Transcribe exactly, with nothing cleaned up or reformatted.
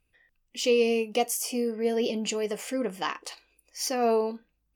she gets to really enjoy the fruit of that. So